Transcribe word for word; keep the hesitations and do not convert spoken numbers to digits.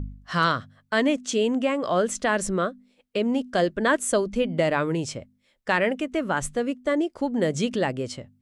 હા, અને chain gang all સ્ટાર્સમાં એમની કલ્પના જ સૌથી ડરાવણી છે, કારણ કે તે વાસ્તવિકતાની ખૂબ નજીક લાગે છે.